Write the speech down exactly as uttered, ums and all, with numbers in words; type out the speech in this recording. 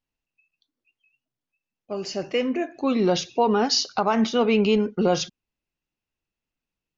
Pel setembre cull les pomes abans no vinguin les